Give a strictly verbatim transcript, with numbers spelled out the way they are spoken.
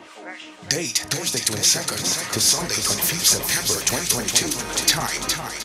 Date, Thursday twenty-second to Sunday twenty-fifth September twenty twenty-two. Time, time.